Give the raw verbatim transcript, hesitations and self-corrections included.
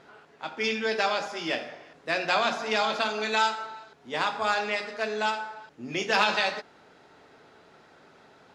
අපි ඉල්ලුවේ දවස් සීයයි. දැන් දවස් සීය අවසන් වෙලා යහපාලනය ඇති කළා නිදහස ඇති